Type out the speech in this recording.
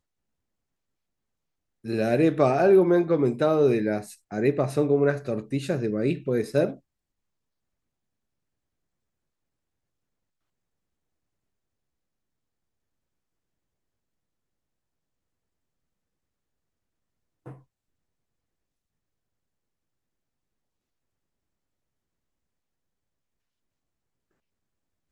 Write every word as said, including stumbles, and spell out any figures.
La arepa, algo me han comentado de las arepas, son como unas tortillas de maíz, ¿puede ser?